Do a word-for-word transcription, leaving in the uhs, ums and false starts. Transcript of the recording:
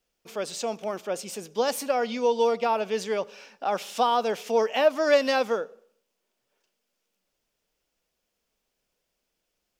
for us. It's so important for us. He says, blessed are you, O Lord God of Israel, our Father, forever and ever.